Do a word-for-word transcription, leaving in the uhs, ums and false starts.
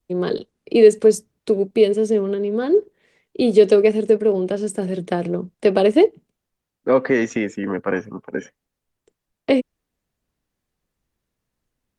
animal. Y después tú piensas en un animal y yo tengo que hacerte preguntas hasta acertarlo. ¿Te parece? Ok, sí, sí, me parece, me parece. Eh,